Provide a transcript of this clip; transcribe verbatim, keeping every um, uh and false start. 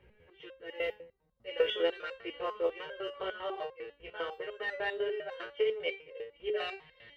وجود داره. بلاشورت مغزی پاسخگوی رودخانه‌ها، آبیاری منابع رو در بر داره و همچنین مهریه